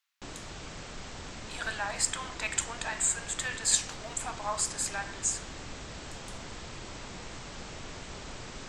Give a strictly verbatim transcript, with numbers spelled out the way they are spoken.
Ihre Leistung deckt rund ein Fünftel des Stromverbrauchs des Landes.